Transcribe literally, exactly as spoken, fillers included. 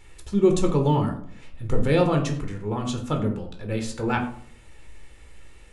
Pluto took alarm and prevailed on Jupiter to launch a thunderbolt at Aeschylalia.